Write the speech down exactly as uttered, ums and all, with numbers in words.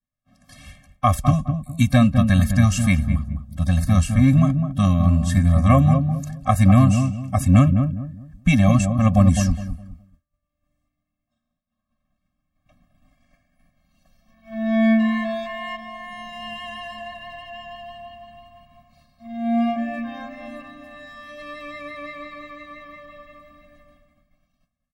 Αυτό ήταν το τελευταίο σφύριγμα. Το τελευταίο σφύριγμα των σιδηροδρόμων Αθηνός, Αθηνών, Πειραιώς, Πελοποννήσου.